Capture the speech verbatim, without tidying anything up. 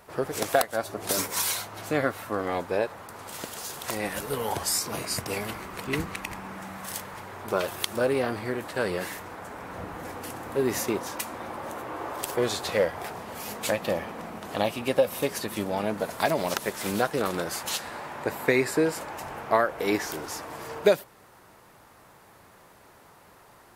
Perfect. In fact, that's what's been there for my bed. And a little slice there for you. But, buddy, I'm here to tell you. Look at these seats. There's a tear. Right there. And I could get that fixed if you wanted, but I don't want to fix nothing on this. The faces are aces. The